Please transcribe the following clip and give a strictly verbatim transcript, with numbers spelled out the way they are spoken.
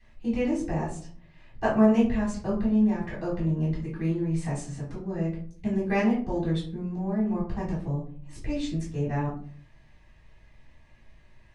He did his best, but when they passed opening after opening into the green recesses of the wood, and the granite boulders grew more and more plentiful, his patience gave out.